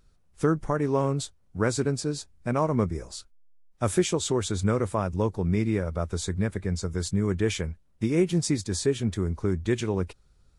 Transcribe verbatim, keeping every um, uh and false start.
third-party loans, residences, and automobiles. Official sources notified local media about the significance of this new addition, the agency's decision to include digital